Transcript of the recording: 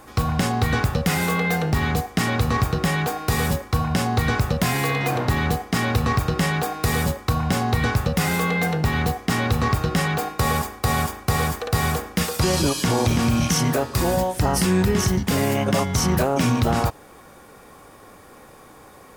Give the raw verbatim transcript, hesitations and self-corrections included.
手の小道が交差するしてどっちがいいんだ